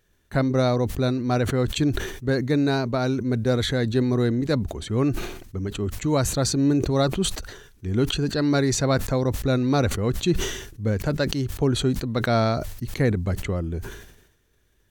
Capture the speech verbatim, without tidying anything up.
ካምብራ አውሮፕላን ማረፊያዎችን በገና በዓል መዳረሻ ጀምሮ የሚጠብቁ ሲሆን በመጪዎቹ አስራ ስምንት ወራት ውስጥ ሌሎች ተጨማሪ ሰባት አውሮፕላን ማረፊያዎች በታጣቂ ፖሊሶች ጥበቃ ይካሄድባቸዋል።